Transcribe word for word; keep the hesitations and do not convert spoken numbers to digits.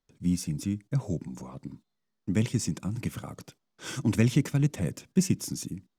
Wie sind sie erhoben worden? Welche sind angefragt? Und welche Qualität besitzen sie?